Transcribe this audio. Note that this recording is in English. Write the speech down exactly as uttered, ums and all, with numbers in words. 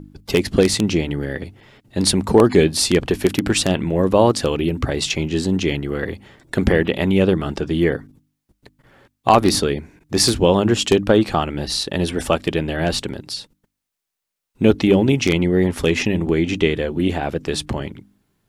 takes place in January, and some core goods see up to fifty percent more volatility in price changes in January compared to any other month of the year. Obviously, this is well understood by economists and is reflected in their estimates. Note the only January inflation and wage data we have at this point